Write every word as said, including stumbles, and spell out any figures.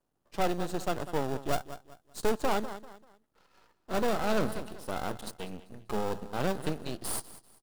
Tried him as a centre forward, yeah. Still time. I don't, I don't think it's that. I just think Gordon, I don't think it's